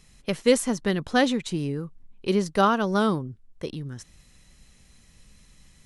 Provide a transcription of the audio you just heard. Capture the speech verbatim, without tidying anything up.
If this has been a pleasure to you, it is God alone that you must